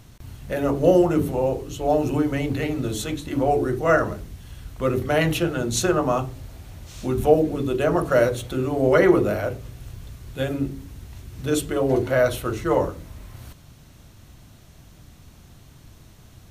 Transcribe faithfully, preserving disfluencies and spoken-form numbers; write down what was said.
And it won't if we'll, as long as we maintain the sixty vote requirement. But if Manchin and Sinema would vote with the Democrats to do away with that, then this bill would pass for sure.